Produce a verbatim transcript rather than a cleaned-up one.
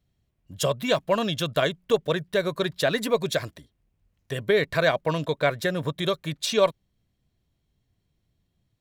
ଯଦି ଆପଣ ନିଜ ଦାୟିତ୍ୱ ପରିତ୍ୟାଗ କରି ଚାଲିଯିବାକୁ ଚାହାଁନ୍ତି, ତେବେ ଏଠାରେ ଆପଣଙ୍କ କାର୍ଯ୍ୟାନୁଭୂତିର କିଛି ଅର୍